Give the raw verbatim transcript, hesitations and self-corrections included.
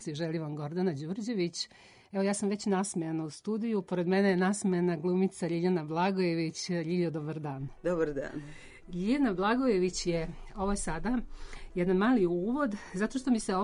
Želim vam Gordana Đurđević. Evo, ja sam već nasmejana u studiju. Pored mene je nasmejana glumica Ljiljana Blagojević. Ljiljo, dobar dan. Dobar dan. Ljiljana Blagojević je, ovo je sada jedan mali uvod, zato što mi se